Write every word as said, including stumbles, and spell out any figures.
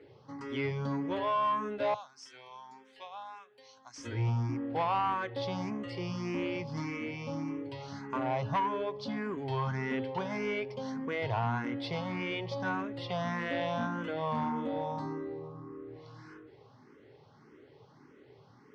You wander so far, asleep watching T V. I hoped you wouldn't wake when I changed the channel.